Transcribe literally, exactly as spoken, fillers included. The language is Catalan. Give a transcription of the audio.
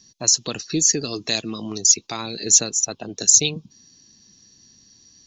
La superfície del terme municipal és de setanta-cinc